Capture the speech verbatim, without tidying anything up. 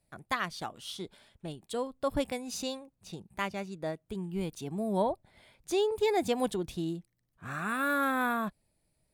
大小事，每周都会更新，请大家记得订阅节目哦。今天的节目主题啊，